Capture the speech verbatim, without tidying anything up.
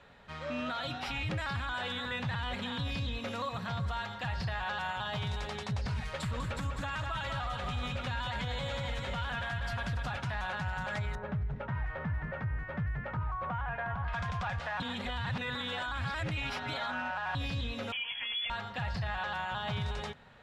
नइखी नहाइल नाही नोहबा कटाइल छुटू का बयदी काहे बड़ा छटपटाइल बड़ा छटपटाइल इहान लिया निष्ठा ई नोहबा कटाइल